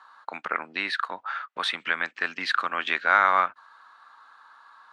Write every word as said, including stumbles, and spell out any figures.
comprar un disco o simplemente el disco no llegaba.